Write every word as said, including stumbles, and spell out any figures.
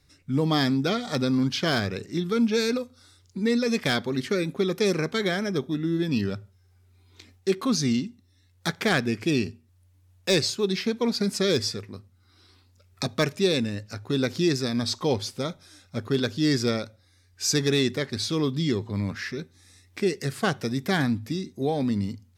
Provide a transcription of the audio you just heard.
lo manda ad annunciare il Vangelo nella Decapoli, cioè in quella terra pagana da cui lui veniva. E così accade che è suo discepolo senza esserlo. Appartiene a quella chiesa nascosta, a quella chiesa segreta che solo Dio conosce, che è fatta di tanti uomini